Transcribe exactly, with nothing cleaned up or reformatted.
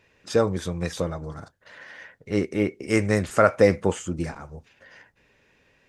diciamo mi sono messo a lavorare e, e- e nel frattempo studiavo.